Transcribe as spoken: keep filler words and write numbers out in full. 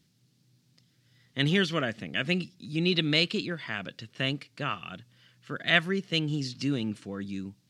And here's what I think. I think you need to make it your habit to thank God for everything he's doing for you